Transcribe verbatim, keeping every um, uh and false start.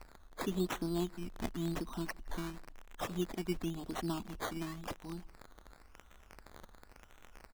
She hates the record that runs across the top. She hates everything that is not what she lies for.